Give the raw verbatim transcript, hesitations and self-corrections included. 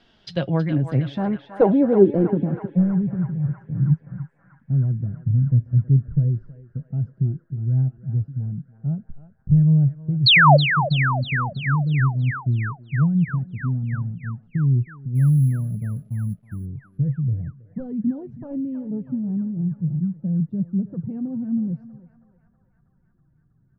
the organization. So we really anchored that. I love that. I think that's a good place for us to wrap this one up. Pamela, thank you so much for coming on today. For anybody who wants to, one, connect with you online, and two, learn more about OnQ, where should they head? Well, you can always find me lurking around on LinkedIn, so just look for Pamela Harmon.